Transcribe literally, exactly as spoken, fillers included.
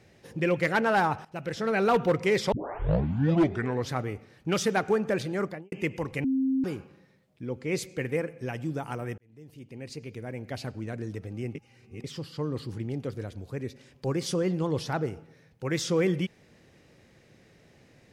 de lo que gana la, la persona de al lado porque es obvio que no lo sabe. No se da cuenta el señor Cañete porque no sabe lo que es perder la ayuda a la dependencia y tenerse que quedar en casa a cuidar del dependiente. Esos son los sufrimientos de las mujeres. Por eso él no lo sabe. Por eso él dice...